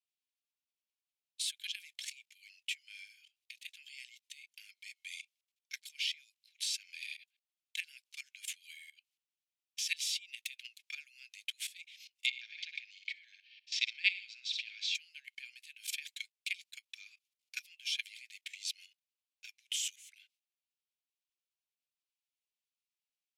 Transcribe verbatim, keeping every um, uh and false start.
Ce que j'avais pris pour une tumeur était en réalité un bébé accroché au cou de sa mère, tel un col de fourrure. Celle-ci n'était donc pas loin d'étouffer, et avec la canicule, ses meilleures inspirations ne lui permettaient de faire que quelques pas avant de chavirer d'épuisement, à bout de souffle.